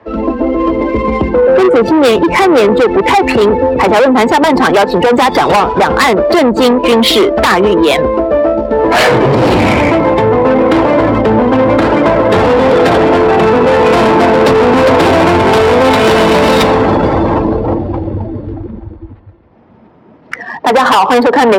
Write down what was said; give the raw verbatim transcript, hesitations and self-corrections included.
庚子今年一开年就不太平，海峡论坛下半场邀请专家展望两岸政经军事大预言。大家好，欢迎收看美